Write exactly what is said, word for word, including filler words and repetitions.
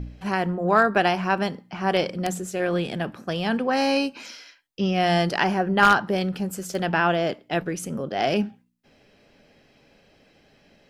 had more, but I haven't had it necessarily in a planned way. And I have not been consistent about it every single day.